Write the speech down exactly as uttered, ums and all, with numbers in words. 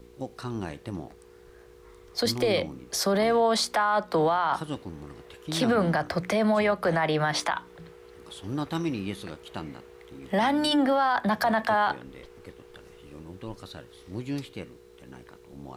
を考えても、そしてそれをした後は気分がとても良くなりました。そんなためにイエスが来たんだっていう。ランニングはなかなか